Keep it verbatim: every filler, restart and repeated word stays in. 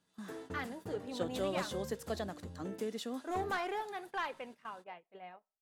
อ่านหนังสือพิมพ์วันนี้หรือยังโชโจは小説家じゃなくて探偵でしょรู้ไหมเรื่องนั้นกลายเป็นข่าวใหญ่ไปแล้ว